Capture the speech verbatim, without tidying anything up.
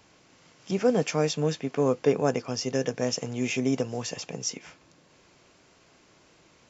given A choice most people will pick what they consider the best and usually the most expensive